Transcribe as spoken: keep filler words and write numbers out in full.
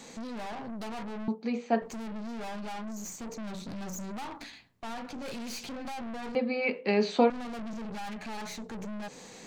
Daha bir mutlu hissettirebiliyor, yalnız hissetmiyorsun en azından. Belki de ilişkinde böyle bir, eee, sorun olabilir, yani karşılıklı dinle